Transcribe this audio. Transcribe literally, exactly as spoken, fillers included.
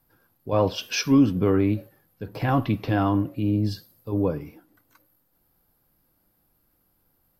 whilst Shrewsbury, the county town, is away.